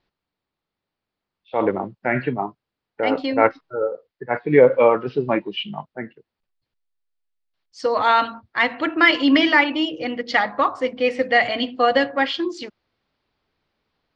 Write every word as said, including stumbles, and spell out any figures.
Surely, ma'am. Thank you, ma'am. Thank That, you. that's uh, it actually uh, uh, addresses my question now. Thank you. So um, I've put my email I D in the chat box in case if there are any further questions. You